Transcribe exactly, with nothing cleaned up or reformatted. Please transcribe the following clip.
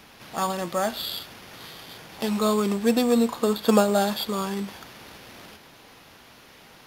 eyeliner brush and go in really, really close to my lash line.